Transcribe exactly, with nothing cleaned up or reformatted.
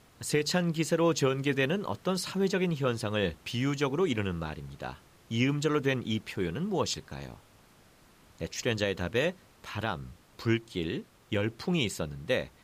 세찬 기세로 전개되는 어떤 사회적인 현상을 비유적으로 이루는 말입니다. 이음절로 된 이 표현은 무엇일까요? 네, 출연자의 답에 바람, 불길, 열풍이 있었는데